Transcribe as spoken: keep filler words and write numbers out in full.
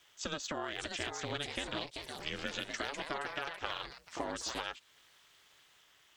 For the story and a chance to win a Kindle, view visit travelguard dot com forward slash